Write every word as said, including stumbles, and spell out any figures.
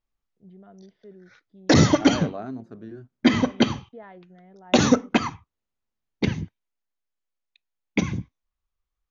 de mamíferos que... Ah, é lá? Não sabia. Marciais, né? Lá é